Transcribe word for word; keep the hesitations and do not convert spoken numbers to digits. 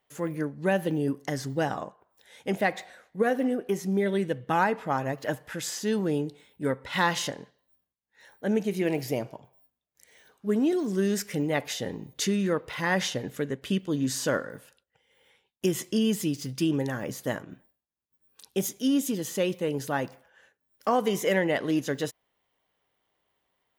for your revenue as well. In fact, revenue is merely the byproduct of pursuing your passion. Let me give you an example. When you lose connection to your passion for the people you serve, it's easy to demonize them. It's easy to say things like, all these internet leads are just